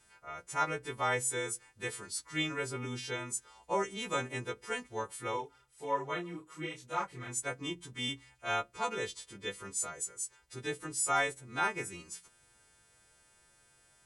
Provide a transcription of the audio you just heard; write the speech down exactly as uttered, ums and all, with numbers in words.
uh, tablet devices, different screen resolutions, or even in the print workflow for when you create documents that need to be uh, published to different sizes, to different sized magazines.